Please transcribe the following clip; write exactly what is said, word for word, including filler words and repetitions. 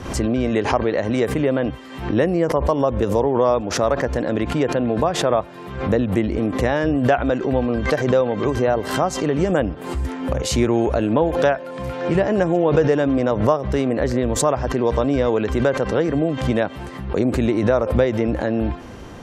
سلمي للحرب الأهلية في اليمن لن يتطلب بالضرورة مشاركة أمريكية مباشرة، بل بالإمكان دعم الأمم المتحدة ومبعوثها الخاص إلى اليمن. ويشير الموقع إلى أنه وبدلا من الضغط من أجل المصالحة الوطنية والتي باتت غير ممكنة، ويمكن لإدارة بايدن أن